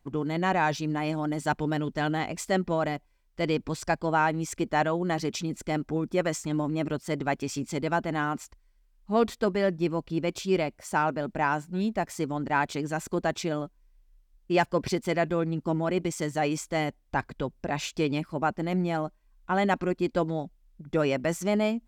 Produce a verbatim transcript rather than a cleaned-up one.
opravdu nenarážím na jeho nezapomenutelné extempore, tedy poskakování s kytarou na řečnickém pultě ve sněmovně v roce dva tisíce devatenáct. Holt to byl divoký večírek, sál byl prázdný, tak si Vondráček zaskotačil. Jako předseda dolní komory by se zajisté takto praštěně chovat neměl, ale naproti tomu, kdo je bez viny?